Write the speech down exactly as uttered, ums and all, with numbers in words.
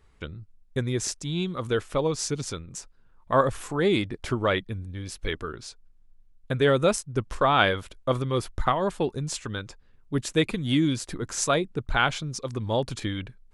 in the esteem of their fellow citizens, are afraid to write in the newspapers, and they are thus deprived of the most powerful instrument which they can use to excite the passions of the multitude